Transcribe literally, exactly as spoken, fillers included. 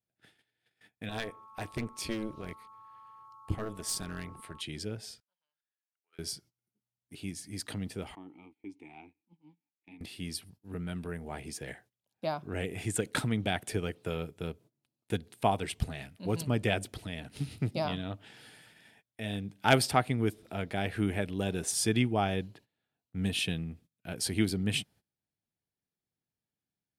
And I, I think too, like part of the centering for Jesus was he's he's coming to the heart of his dad, mm-hmm. and he's remembering why he's there. Yeah. Right. He's like coming back to like the the the father's plan. Mm-hmm. What's my dad's plan? Yeah. You know? And I was talking with a guy who had led a citywide mission. Uh, so he was a mission